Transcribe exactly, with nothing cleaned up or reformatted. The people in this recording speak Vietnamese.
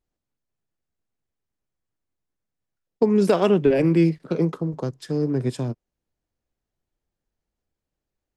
Không rõ rồi, để anh đi, anh không có chơi mấy cái trò.